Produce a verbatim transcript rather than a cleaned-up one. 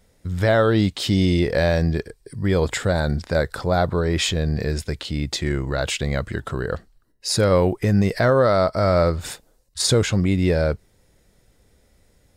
very key and real trend that collaboration is the key to ratcheting up your career. So in the era of social media